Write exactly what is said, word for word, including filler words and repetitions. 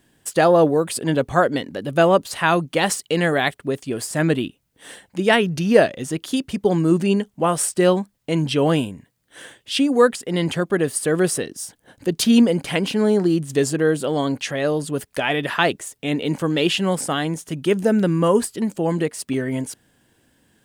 Stella works in a department that develops how guests interact with Yosemite. The idea is to keep people moving while still enjoying. She works in interpretive services. The team intentionally leads visitors along trails with guided hikes and informational signs to give them the most informed experience.